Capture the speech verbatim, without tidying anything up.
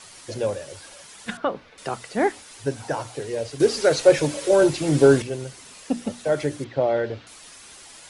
is known as. Oh, Doctor? The Doctor, yeah. So this is our special quarantine version of Star Trek Picard.